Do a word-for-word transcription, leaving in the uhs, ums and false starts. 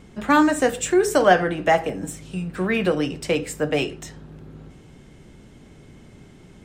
The promise of true celebrity beckons. He greedily takes the bait.